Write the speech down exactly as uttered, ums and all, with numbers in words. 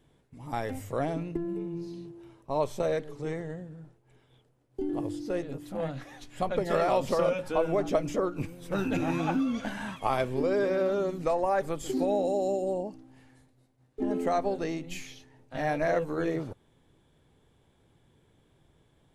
My friends, I'll say it clear. I'll state the fact, something or else or, of which I'm certain. certain. I've lived a life that's full and traveled each and every